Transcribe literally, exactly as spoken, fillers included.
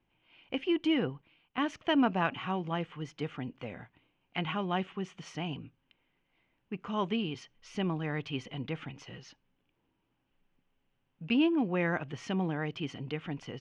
If you do, ask them about how life was different there and how life was the same. We call these similarities and differences. Being aware of the similarities and differences